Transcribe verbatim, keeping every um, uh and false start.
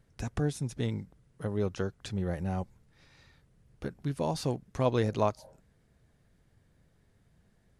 that person's being a real jerk to me right now. But we've also probably had lots...